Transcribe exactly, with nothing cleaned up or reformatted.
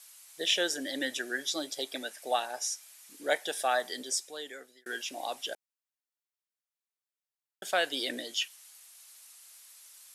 This shows an image originally taken with glass, rectified and displayed over the original object. To rectify the image,